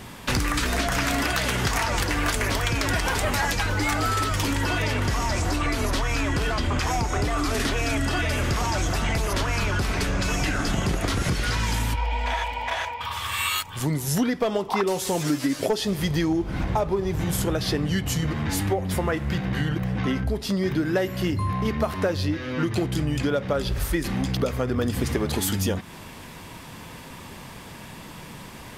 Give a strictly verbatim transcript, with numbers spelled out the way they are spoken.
Vous ne voulez pas manquer l'ensemble des prochaines vidéos? Abonnez-vous sur la chaîne YouTube Sport for My Pitbull et continuez de liker et partager le contenu de la page Facebook afin de manifester votre soutien.